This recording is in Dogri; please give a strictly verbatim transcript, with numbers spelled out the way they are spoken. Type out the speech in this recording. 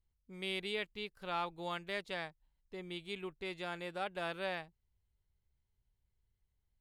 मेरी हट्टी खराब गुआंढै च ऐ ते मिगी लुट्टे जाने दा डर ऐ।